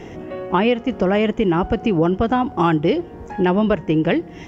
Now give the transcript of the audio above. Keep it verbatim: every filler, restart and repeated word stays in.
ஆயிரத்தி தொள்ளாயிரத்தி நாற்பத்தி ஒன்பதாம் ஆண்டு நவம்பர் திங்கள்